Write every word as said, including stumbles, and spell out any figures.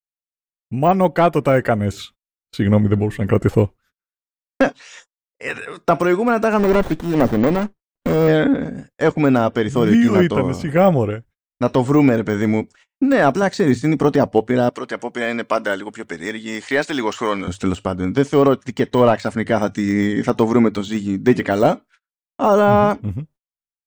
Μάνο κάτω τα έκανες. Συγγνώμη, δεν μπορούσα να κρατηθώ. Τα προηγούμενα τα είχαμε γράψει εκεί μαθημένα. Ε, έχουμε ένα περιθώριο εκεί να το, σιγά, μωρέ. να το βρούμε, ρε παιδί μου. Ναι, απλά ξέρεις, είναι η πρώτη απόπειρα. Πρώτη απόπειρα είναι πάντα λίγο πιο περίεργη. Χρειάζεται λίγος χρόνος, τέλος πάντων. Δεν θεωρώ ότι και τώρα ξαφνικά θα, τη, θα το βρούμε το ζύγι ντε και καλά. Αλλά mm-hmm.